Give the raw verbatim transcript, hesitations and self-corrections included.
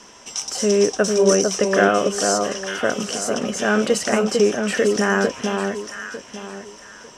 to avoid, avoid the girls, the girls from kissing me. So I'm just going to trip now.